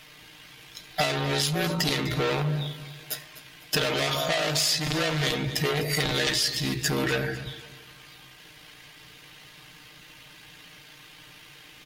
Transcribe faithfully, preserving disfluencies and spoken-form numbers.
Al mismo tiempo, trabaja asiduamente en la escritura.